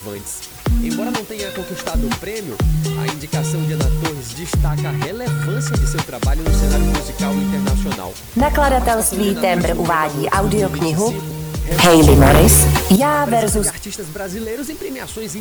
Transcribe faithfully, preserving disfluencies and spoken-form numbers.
Embora não tenha conquistado o prêmio, a indicação de Ana Torres destaca a relevância de seu trabalho no cenário musical internacional. Nakladatelství Tembr uvádí audioknihu Hayley Morris, Já versus artistas brasileiros em premiações